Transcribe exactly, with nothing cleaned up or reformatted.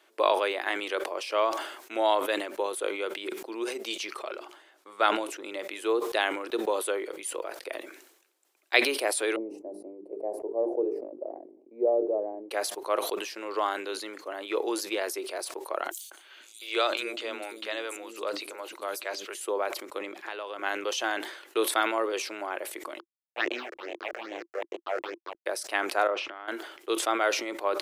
با آقای امیر پاشا، معاون بازاریابی گروه دیجیکالا و ما تو این اپیزود در مورد بازاریابی صحبت کردیم. اگه کسایی رو میشناسین که کسب و کار خودشون دارن یا دارن کسب و کار خودشون رو راه اندازی میکنن یا عضوی از یک کسب و کارن یا اینکه ممکنه به موضوعاتی که ما تو کار کسب رو صحبت میکنیم علاقه‌مند باشن، لطفاً ما رو بهشون معرفی کنید. از کمتر آشنان لطفاً براشون یه پادکست